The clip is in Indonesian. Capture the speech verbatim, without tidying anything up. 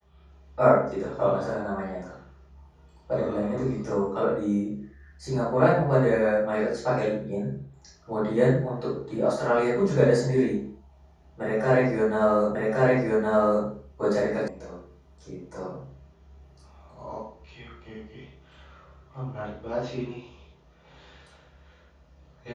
Perth gitu kalau nggak salah namanya tuh. Pada bilangnya tuh gitu. Kalau di Singapura emang pada mayoritas pakai LinkedIn. Kemudian untuk di Australia pun juga ada sendiri. Mereka regional, mereka regional buat cari kerja gitu. Gitu. Oke, oke, oke. Wah, menarik banget sih ini.